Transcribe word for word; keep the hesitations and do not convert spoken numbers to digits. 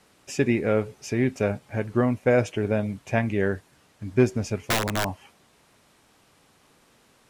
The city of Ceuta had grown faster than Tangier and business had fallen off.